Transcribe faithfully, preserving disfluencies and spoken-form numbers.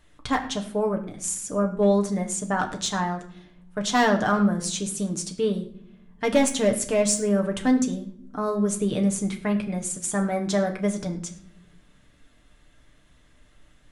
touch of forwardness or boldness about the child, for child almost she seemed to be. I guessed her at scarcely over twenty. All was the innocent frankness of some angelic visitant.